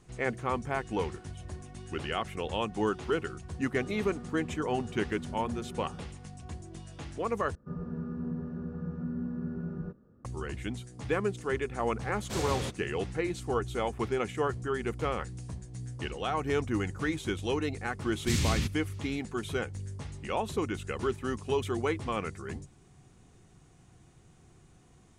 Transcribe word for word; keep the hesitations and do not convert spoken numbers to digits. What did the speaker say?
and compact loaders. With the optional onboard printer, you can even print your own tickets on the spot. One of our operations demonstrated how an Ascarel scale pays for itself within a short period of time. It allowed him to increase his loading accuracy by fifteen percent. He also discovered through closer weight monitoring